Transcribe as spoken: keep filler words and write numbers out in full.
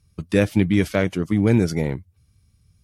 will definitely be a factor if we win this game.